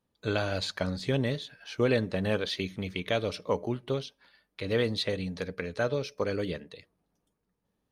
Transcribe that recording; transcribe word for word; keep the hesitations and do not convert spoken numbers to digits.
Las canciones suelen tener significados ocultos que deben ser interpretados por el oyente.